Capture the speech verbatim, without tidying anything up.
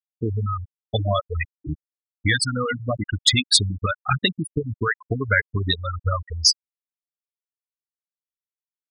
a lot lately. Yes, I know everybody critiques him, but I think he's been a great quarterback for the Atlanta Falcons.